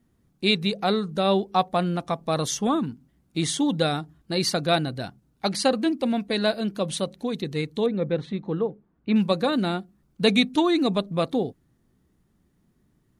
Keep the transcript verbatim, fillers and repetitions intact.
Idi aldaw apan nakaparaswam, isuda na isagana da. Agsardeng tamampela ang kabsat ko iti daytoy nga bersikulo. Imbaga na, dagitoy nga batbato.